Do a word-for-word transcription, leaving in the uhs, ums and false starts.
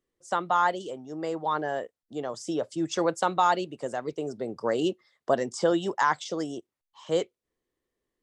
somebody and you may want to, you know, see a future with somebody because everything's been great. But until you actually hit